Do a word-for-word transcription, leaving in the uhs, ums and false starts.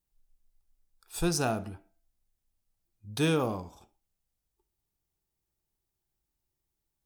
faisable, dehors.